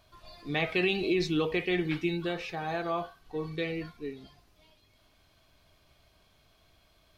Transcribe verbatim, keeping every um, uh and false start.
Makaring is located within the Shire of Cowdenbery.